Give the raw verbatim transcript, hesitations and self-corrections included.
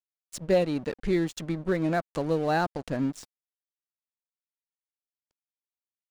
It's Betty that appears to be bringing up the little Appletons.